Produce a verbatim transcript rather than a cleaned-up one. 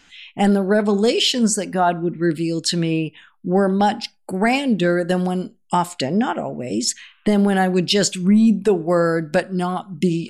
And the revelations that God would reveal to me were much grander than when, often, not always, than when I would just read the word but not be